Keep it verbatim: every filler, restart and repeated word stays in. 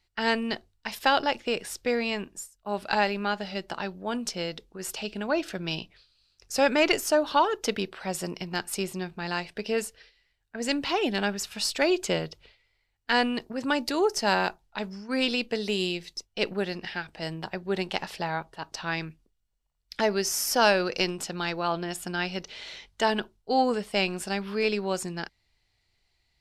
And I felt like the experience of early motherhood that I wanted was taken away from me. So it made it so hard to be present in that season of my life because I was in pain and I was frustrated. And with my daughter, I really believed it wouldn't happen, that I wouldn't get a flare up that time. I was so into my wellness and I had done all the things and I really was in that